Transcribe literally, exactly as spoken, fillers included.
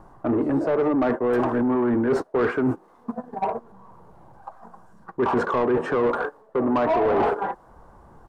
on the inside of the microwave, removing this portion, which is called a choke, from the microwave.